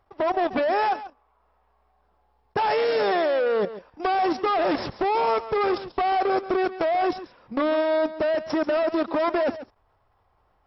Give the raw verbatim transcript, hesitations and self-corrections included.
Vamos ver. Tá aí! Mais dois pontos para o Tritões no touchdown de conversão.